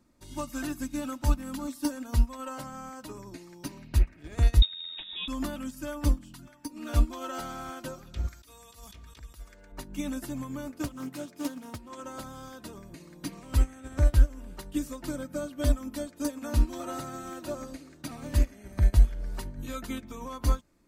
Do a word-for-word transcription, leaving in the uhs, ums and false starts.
Vos dices que no podemos ser enamorados. Yeah. Tú merecemos enamorados. Que nesse momento nunca estou enamorado. Que solteira estás bem, nunca estou enamorado. Eu que estou apaixonado.